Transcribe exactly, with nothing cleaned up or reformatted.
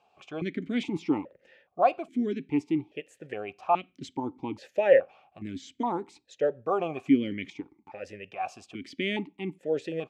on the compression strap. Right before the piston hits the very top, the spark plugs fire, and those sparks start burning the fuel air mixture, causing the gases to expand and forcing it